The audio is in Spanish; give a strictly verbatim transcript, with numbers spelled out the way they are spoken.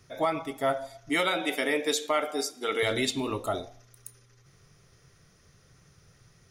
cuántica violan diferentes partes del realismo local.